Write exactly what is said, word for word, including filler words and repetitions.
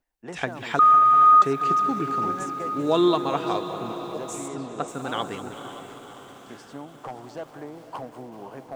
حق الحلقة شيء كتبوا بالكومنتس والله ما راح أقول قسما عظيما.